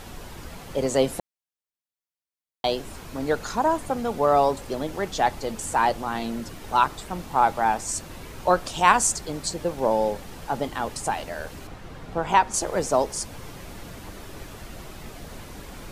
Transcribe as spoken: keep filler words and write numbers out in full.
It is a life when you're cut off from the world, feeling rejected, sidelined, blocked from progress, or cast into the role of an outsider. Perhaps it results